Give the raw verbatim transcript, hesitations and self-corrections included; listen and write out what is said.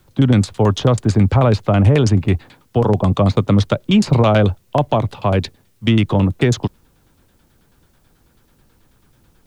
Students for Justice in Palestine Helsinki porukan kanssa tämmöistä Israel Apartheid-viikon keskustelua.